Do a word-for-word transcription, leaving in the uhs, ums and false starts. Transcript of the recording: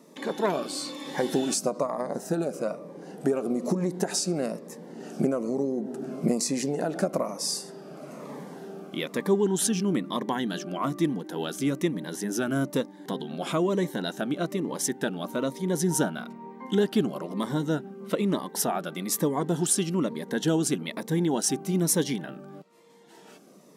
كاتراس حيث استطاع الثلاثة برغم كل التحسينات من الهروب من سجن الكاتراس. يتكون السجن من أربع مجموعات متوازية من الزنزانات تضم حوالي ثلاثمائة وستة وثلاثين زنزانا، لكن ورغم هذا فإن أقصى عدد استوعبه السجن لم يتجاوز المئتين وستين سجينا.